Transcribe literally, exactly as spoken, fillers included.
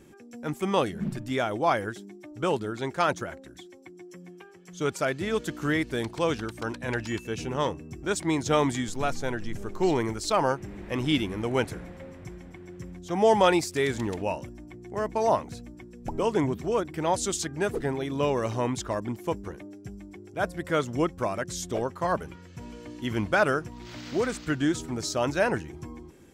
and familiar to DIYers, builders, and contractors. So it's ideal to create the enclosure for an energy-efficient home. This means homes use less energy for cooling in the summer and heating in the winter. So more money stays in your wallet, where it belongs. Building with wood can also significantly lower a home's carbon footprint. That's because wood products store carbon. Even better, wood is produced from the sun's energy.